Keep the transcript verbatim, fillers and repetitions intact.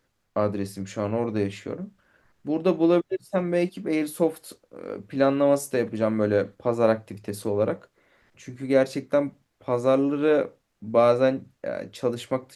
adresim. Şu an orada yaşıyorum. Burada bulabilirsem belki bir Airsoft e, planlaması da yapacağım böyle pazar aktivitesi olarak. Çünkü gerçekten pazarları bazen e, çalışmak